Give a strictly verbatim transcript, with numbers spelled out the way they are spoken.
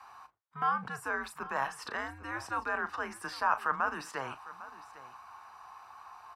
Mom deserves the best, and there's no better place to shop for Mother's Day.